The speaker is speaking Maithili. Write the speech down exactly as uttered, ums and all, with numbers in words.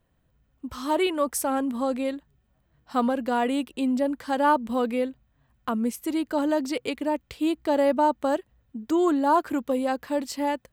भारी नोकसान भऽ गेल। हमर गाड़ीक इंजन खराब भऽ गेल आ मिस्त्री कहलक जे एकरा ठीक करयबा पर दू लाख रुपैया खर्च हैत।